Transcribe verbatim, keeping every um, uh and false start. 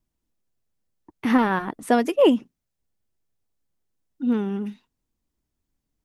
हाँ, समझ गई। हम्म।